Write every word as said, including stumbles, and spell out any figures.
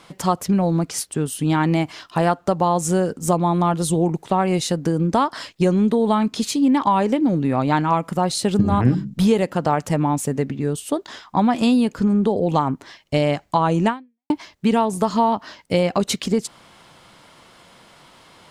tatmin olmak istiyorsun. Yani hayatta bazı zamanlarda zorluklar yaşadığında yanında olan kişi yine ailen oluyor. Yani arkadaşlarınla Hı-hı. bir yere kadar temas edebiliyorsun ama en yakınında olan e, ailen biraz daha e, açık iletişim